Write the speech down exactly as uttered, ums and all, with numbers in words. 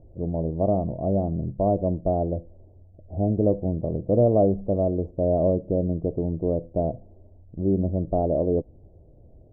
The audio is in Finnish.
kun mä olin varannut ajan niin paikan päälle. Henkilökunta oli todella ystävällistä ja oikein niin tuntui, että viimeisen päälle oli jo